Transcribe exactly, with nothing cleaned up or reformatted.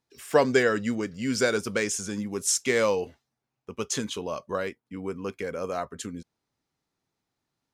from there, you would use that as a basis and you would scale the potential up, right? You would look at other opportunities.